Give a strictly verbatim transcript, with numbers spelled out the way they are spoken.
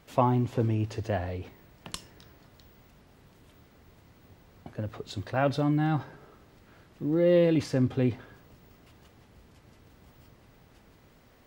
fine for me today. I'm going to put some clouds on now, really simply.